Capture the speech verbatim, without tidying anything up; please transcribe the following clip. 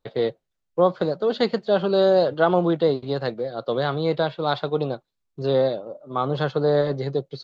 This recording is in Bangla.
লাইফে প্রভাব ফেলে, তবে সেক্ষেত্রে আসলে ড্রামা মুভিটা এগিয়ে থাকবে। আর তবে আমি এটা আসলে আশা করি না যে মানুষ আসলে, যেহেতু একটু